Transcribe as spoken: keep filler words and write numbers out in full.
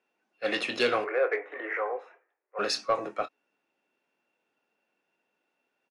Elle étudiait l'anglais avec diligence, dans l'espoir de partir.